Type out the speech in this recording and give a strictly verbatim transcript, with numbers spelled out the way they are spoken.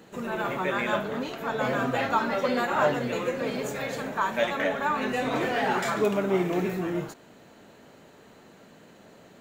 madam ఈ notice